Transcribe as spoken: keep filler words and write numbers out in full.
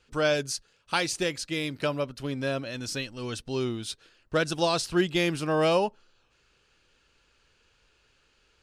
Preds, high-stakes game coming up between them and the Saint Louis Blues. Preds have lost three games in a row.